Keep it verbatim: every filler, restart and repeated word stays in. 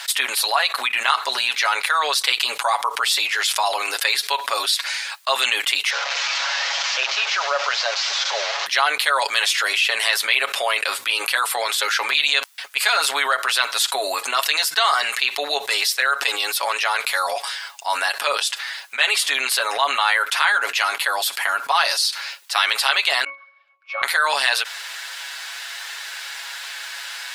Students alike, we do not believe John Carroll is taking proper procedures following the Facebook post of a new teacher. A teacher represents the school. The John Carroll administration has made a point of being careful on social media because we represent the school. If nothing is done, people will base their opinions on John Carroll on that post. Many students and alumni are tired of John Carroll's apparent bias. Time and time again, John Carroll has a